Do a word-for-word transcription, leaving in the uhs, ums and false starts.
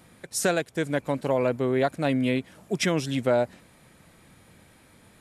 selektywne kontrole były jak najmniej uciążliwe